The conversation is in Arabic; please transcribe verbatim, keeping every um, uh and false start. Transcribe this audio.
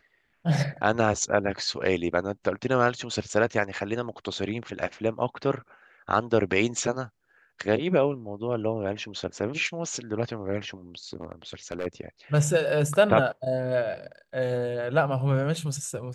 انا هسألك سؤال. يبقى انا انت قلت لي معلش مسلسلات، يعني خلينا مقتصرين في الافلام اكتر. عنده أربعين سنة. غريبة أوي الموضوع اللي هو ما بيعملش مسلسلات. مفيش ممثل دلوقتي ما بيعملش ممس- مسلسلات يعني. بس آه، استنى طب آه آه لا، ما هو ما بيعملش مسلسل